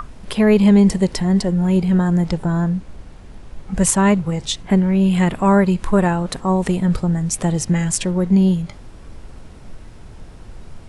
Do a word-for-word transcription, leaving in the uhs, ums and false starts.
carried him into the tent and laid him on the divan, beside which Henry had already put out all the implements that his master would need.